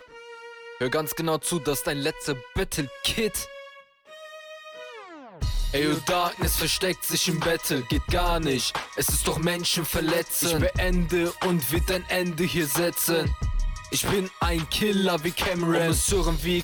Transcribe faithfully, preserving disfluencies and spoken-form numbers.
Hör ganz genau zu, das ist dein letzter Battle Kid. Ey, oh, Darkness versteckt sich im Battle, geht gar nicht, es ist doch Menschen verletzen. Ich beende und wird ein Ende hier setzen. Ich bin ein Killer wie Cameron, und es hören wie